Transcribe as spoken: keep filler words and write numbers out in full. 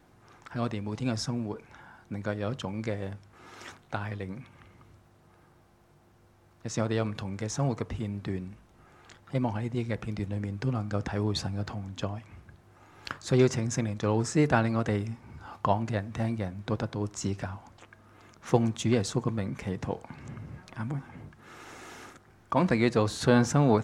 喺我哋每天嘅生活能夠有一種嘅帶領。有時我哋有唔同嘅生活嘅片段，希望喺呢啲嘅片段裏面都能夠體會神嘅同在。所以要請聖靈做老師，帶領我哋講嘅人、聽嘅人都得到指教。奉主耶穌嘅名祈禱，阿門。講題叫做信仰生活